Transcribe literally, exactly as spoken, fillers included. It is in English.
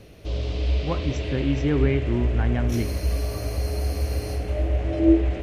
What is the easiest way to Nanyang Link?